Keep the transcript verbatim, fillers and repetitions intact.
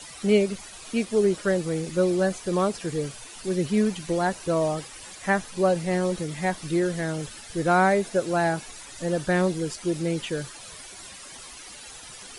Nig, equally friendly, though less demonstrative, was a huge black dog, half bloodhound and half deerhound, with eyes that laughed and a boundless good nature.